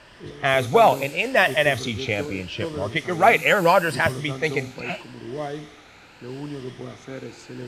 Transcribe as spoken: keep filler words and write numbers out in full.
as well. And in that N F C Championship market, you're right, Aaron Rodgers has to be thinking,